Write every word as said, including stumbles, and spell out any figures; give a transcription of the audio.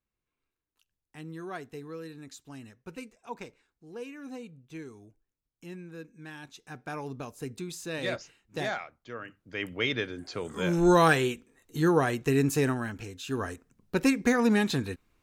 And you're right, they really didn't explain it. But they, okay, later they do in the match at Battle of the Belts. They do say yes, that. Yeah, during, they waited until then. Right. You're right. They didn't say it on Rampage. You're right. But they barely mentioned it.